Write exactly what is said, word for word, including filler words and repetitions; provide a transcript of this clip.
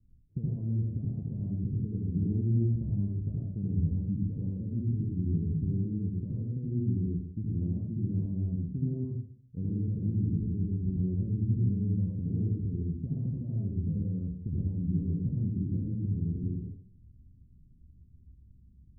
So I love Shopify because they're a global commerce platform that helps you sell at every stage of your business. So whether you're in the startup phase where you're just launching your online store, or you're in that really big business where you're like, hey, we hit a million bucks in order stage, Shopify is there to help you grow. It's helping you through every single stage.